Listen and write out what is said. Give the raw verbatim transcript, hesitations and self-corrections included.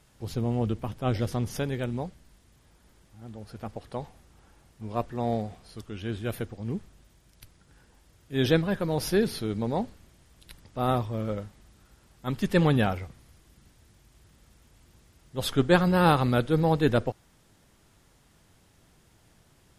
pour ces moments de partage de la Sainte Seine également. Hein, donc c'est important. Nous rappelons ce que Jésus a fait pour nous. Et j'aimerais commencer ce moment par euh, un petit témoignage. Lorsque Bernard m'a demandé d'apporter